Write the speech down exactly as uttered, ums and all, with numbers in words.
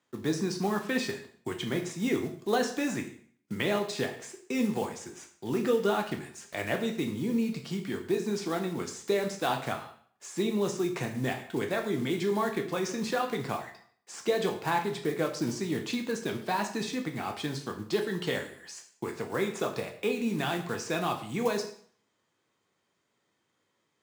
your business more efficient, which makes you less busy. Mail checks, invoices, legal documents, and everything you need to keep your business running with Stamps dot com. Seamlessly connect with every major marketplace and shopping cart. Schedule package pickups and see your cheapest and fastest shipping options from different carriers, with rates up to eighty-nine percent off U S